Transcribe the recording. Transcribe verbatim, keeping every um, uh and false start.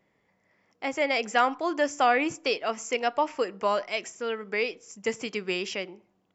as an example the sorry state of Singapore football exacerbates the situation